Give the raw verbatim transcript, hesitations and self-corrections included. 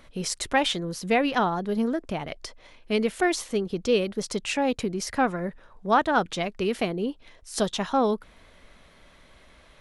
His expression was very odd when he looked at it, and the first thing he did was to try to discover what object, if any, such a hole